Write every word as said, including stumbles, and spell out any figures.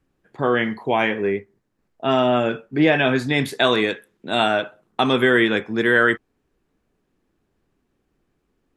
purring quietly. Uh, but yeah, no, his name's Elliot. Uh, I'm a very like literary